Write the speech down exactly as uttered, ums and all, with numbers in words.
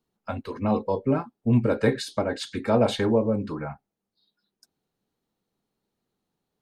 en tornar al poble, un pretext per a explicar la seua aventura.